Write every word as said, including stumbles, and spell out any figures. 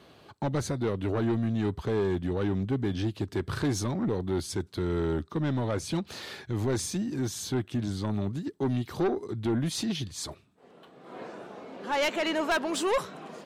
ambassadeur du Royaume-Uni auprès du Royaume de Belgique, étaient présents lors de cette euh, commémoration. Voici ce qu'ils en ont dit au micro de Lucie Gilson. Raya Kalenova, bonjour.